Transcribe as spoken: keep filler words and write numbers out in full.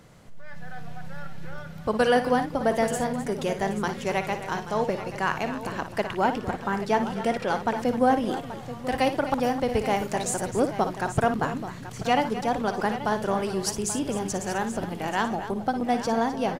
Pemberlakuan pembatasan kegiatan masyarakat atau P P K M tahap kedua diperpanjang hingga delapan Februari. Terkait perpanjangan P P K M tersebut, Pemkab Rembang secara gencar melakukan patroli justisi dengan sasaran pengendara maupun pengguna jalan yang